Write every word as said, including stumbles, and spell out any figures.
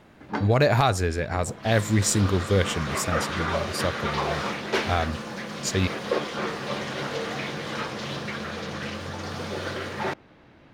And what it has is it has every single version of Sensibly WildSoccer. Um, so you